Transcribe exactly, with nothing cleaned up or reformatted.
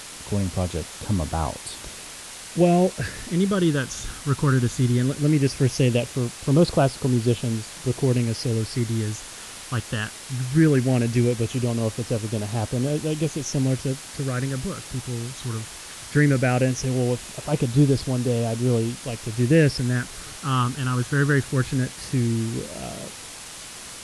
recording project come about? Well, anybody that's recorded a C D, and let, let me just first say that for, for most classical musicians, recording a solo C D is like that. You really want to do it, but you don't know if it's ever going to happen. I, I guess it's similar to, to writing a book. People sort of dream about it and say, well, if, if I could do this one day, I'd really like to do this and that. Um, and I was very, very fortunate to uh,